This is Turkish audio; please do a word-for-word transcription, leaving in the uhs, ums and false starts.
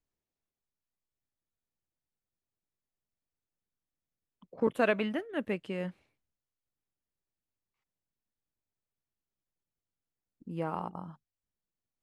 Kurtarabildin mi peki? Ya.